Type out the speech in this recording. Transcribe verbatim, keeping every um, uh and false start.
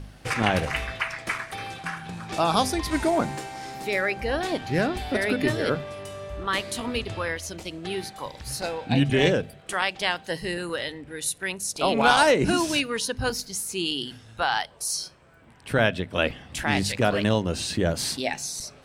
Snyder. Uh, how's things been going? Very good. Yeah, that's Very good, good to hear. Mike told me to wear something musical, so you I did. dragged out The Who and Bruce Springsteen. Oh, wow. Nice. Who we were supposed to see, but... Tragically. Tragically. He's got an illness, yes. Yes.